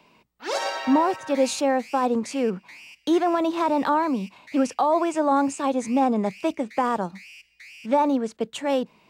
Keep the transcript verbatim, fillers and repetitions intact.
Marth did his share of fighting too. Even when he had an army, he was always alongside his men in the thick of battle. Then he was betrayed